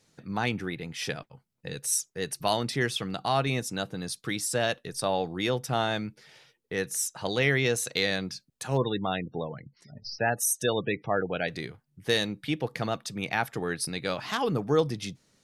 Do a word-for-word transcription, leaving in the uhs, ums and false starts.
mind reading show. It's it's volunteers from the audience. Nothing is preset. It's all real time. It's hilarious and totally mind-blowing. Nice. That's still a big part of what I do. Then people come up to me afterwards and they go, how in the world did you